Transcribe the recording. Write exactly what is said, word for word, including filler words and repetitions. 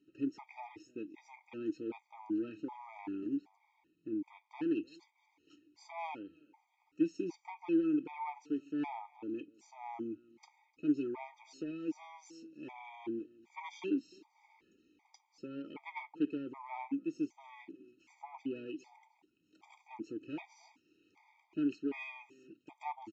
confessed that going for a rack around and vanished. So, this is probably one of the best ones we've found, and it um, comes in a range of sizes and finishes. So, I'll give it a quick overview. This is the forty-eight pencil case. Comes with a double